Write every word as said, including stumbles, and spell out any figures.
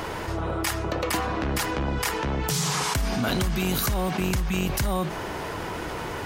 منو بی خوابی و بی تاب